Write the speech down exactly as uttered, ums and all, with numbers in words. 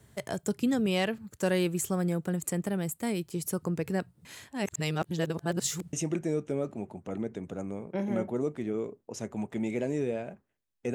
To kino Mier, ktoré je vyslovene úplne v centre mesta, je tiež celkom pekné. Siempre he tenido tema como con pararme temprano. Uh-huh. Me acuerdo que yo, o sea, como que mi gran idea